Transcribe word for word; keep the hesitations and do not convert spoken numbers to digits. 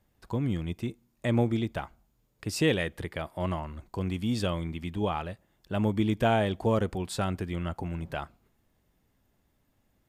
Community è mobilità. Che sia elettrica o non, condivisa o individuale, la mobilità è il cuore pulsante di una comunità.